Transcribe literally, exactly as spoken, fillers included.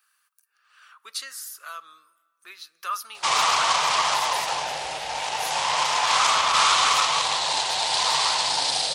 Which is, um, which does mean...